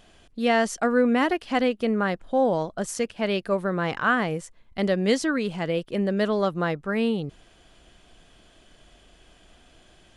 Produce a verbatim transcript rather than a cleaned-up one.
Yes, a rheumatic headache in my pole, a sick headache over my eyes, and a misery headache in the middle of my brain.